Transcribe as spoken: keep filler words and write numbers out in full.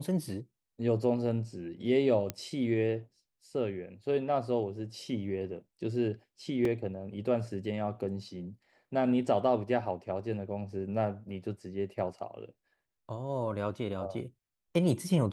生职？有终身职，也有契约社员，所以那时候我是契约的，就是契约可能一段时间要更新，那你找到比较好条件的公司，那你就直接跳槽了。哦，了解了解。哎，你之前有